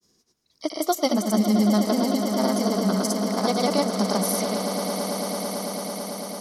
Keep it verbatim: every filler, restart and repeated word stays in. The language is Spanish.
Estos temas están intentando ya que atrás.